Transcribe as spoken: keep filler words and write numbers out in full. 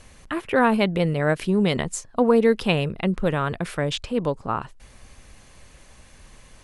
After I had been there a few minutes, a waiter came and put on a fresh tablecloth.